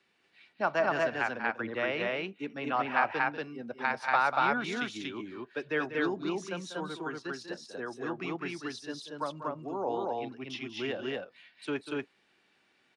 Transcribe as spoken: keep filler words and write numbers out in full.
Now, that now, doesn't, that doesn't happen every day. day. It may it not may have happened in the past five, five years, years to you, but there, there will be some sort of resistance. There will be resistance from the world in which you live. So if, so if